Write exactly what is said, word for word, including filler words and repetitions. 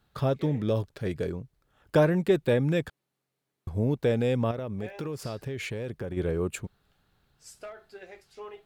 ખાતું બ્લોક થઈ ગયું કારણ કે તેમને હું તેને મારા મિત્રો સાથે શેર કરી રહ્યો છું.